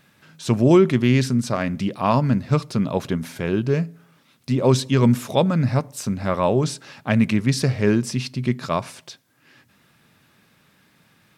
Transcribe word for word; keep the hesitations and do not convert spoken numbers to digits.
So wohl gewesen seien die armen Hirten auf dem Felde, die aus ihrem frommen Herzen heraus eine gewisse hellsichtige Kraft